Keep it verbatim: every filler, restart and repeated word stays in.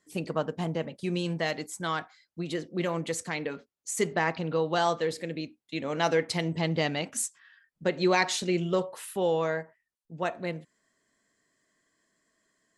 think about the pandemic? You mean that it's not, we just, we don't just kind of sit back and go, well, there's going to be, you know, another ten pandemics, but you actually look for what went